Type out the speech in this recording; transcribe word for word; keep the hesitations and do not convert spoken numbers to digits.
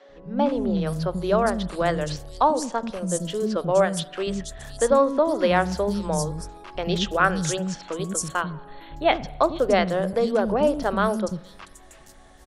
Many millions of the orange dwellers, all sucking the juice of orange trees, that although they are so small, and each one drinks so little sap, yet altogether they do a great amount of